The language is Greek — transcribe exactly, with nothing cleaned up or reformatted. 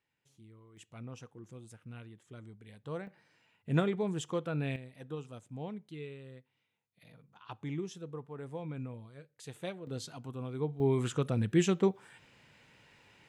ο Ισπανός ακολουθώντας τα χνάρια του Φλάβιο Μπριατόρε. Ενώ λοιπόν βρισκόταν εντός βαθμών και ε, απειλούσε τον προπορευόμενο ε, ξεφεύγοντας από τον οδηγό που βρισκόταν πίσω του,